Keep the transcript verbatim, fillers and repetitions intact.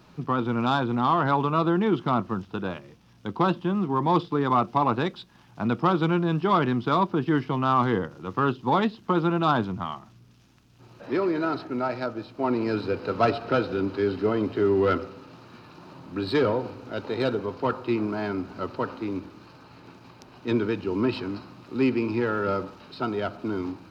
President Eisenhower held another news conference today. The questions were mostly about politics, and the President enjoyed himself, as you shall now hear. The first voice, President Eisenhower. The only announcement I have this morning is that the Vice President is going to uh, Brazil at the head of a fourteen-man, uh, fourteen-individual mission, leaving here uh, Sunday afternoon.